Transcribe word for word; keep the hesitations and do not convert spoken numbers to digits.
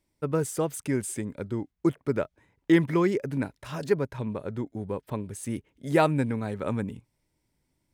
Soft ꯁ꯭ꯀꯤꯜꯁꯤꯡ ꯑꯗꯨ ꯎꯠꯄꯗ employee ꯑꯗꯨꯅ ꯊꯥꯖꯕ ꯊꯝꯕ ꯑꯗꯨ ꯎꯕ ꯐꯪꯕꯁꯤ ꯌꯥꯝꯅ ꯅꯨꯡꯉꯥꯏꯕ ꯑꯃꯅꯤ꯫